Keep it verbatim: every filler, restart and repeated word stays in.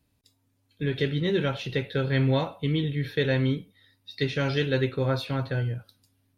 Le cabinet de l'architecte rémois Émile Dufay-Lamy s'était chargé de la décoration intérieure.